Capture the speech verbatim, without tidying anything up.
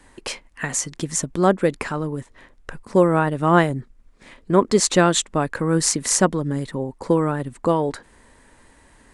acid gives a blood-red colour with perchloride of iron, not discharged by corrosive sublimate or chloride of gold.